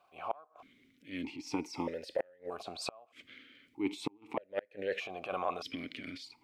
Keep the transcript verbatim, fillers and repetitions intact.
the harp, and he said some inspiring words himself, which solidified my conviction to get him on this podcast.